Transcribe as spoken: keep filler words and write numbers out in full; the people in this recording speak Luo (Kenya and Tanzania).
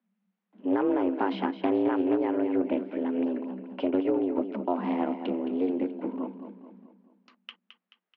Namna ipasha enam nyalo yude flamingo kendo yowuoth ohero timo limbe kuro.